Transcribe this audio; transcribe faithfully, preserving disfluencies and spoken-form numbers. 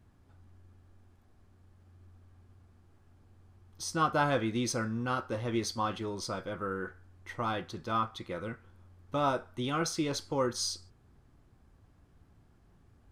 It's not that heavy. These are not the heaviest modules I've ever tried to dock together, but the R C S ports